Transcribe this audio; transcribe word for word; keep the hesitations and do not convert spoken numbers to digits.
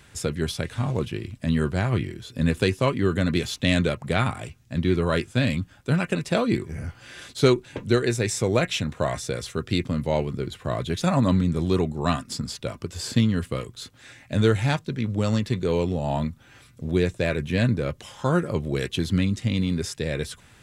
of your psychology and your values. And if they thought you were going to be a stand-up guy and do the right thing, they're not going to tell you. Yeah. So there is a selection process for people involved with those projects. I don't know, I mean the little grunts and stuff, but the senior folks. And they have to be willing to go along with that agenda, part of which is maintaining the status quo.